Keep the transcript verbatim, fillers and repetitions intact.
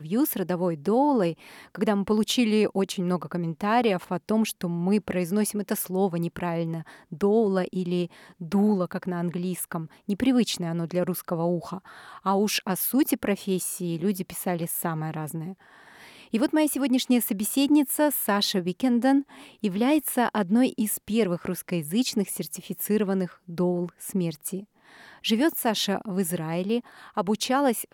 с родовой доулой, когда мы получили очень много комментариев о том, что мы произносим это слово неправильно, доула или дула, как на английском. Непривычное оно для русского уха. А уж о сути профессии люди писали самое разное. И вот моя сегодняшняя собеседница Саша Викенден является одной из первых русскоязычных сертифицированных доул смерти. Живет Саша в Израиле, обучалась